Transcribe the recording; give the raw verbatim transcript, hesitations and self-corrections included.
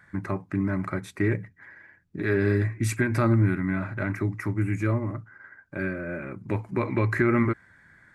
Top bilmem kaç diye. Ee, hiçbirini tanımıyorum ya. Yani çok çok üzücü ama ee, bak, bak- bakıyorum